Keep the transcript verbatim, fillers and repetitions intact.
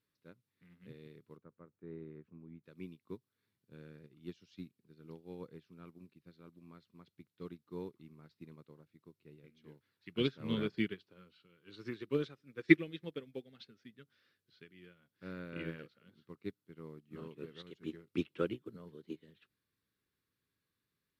Uh-huh. eh, por otra parte es muy vitamínico. Eh, y eso sí, desde luego es un álbum, quizás el álbum más, más pictórico y más cinematográfico que haya hecho. Si puedes no ahora. decir estas, es decir, si puedes decir lo mismo pero un poco más sencillo, sería eh, ideal, ¿sabes? ¿Por qué? Pero yo... No, pero es que pi- yo... pictórico no lo digas.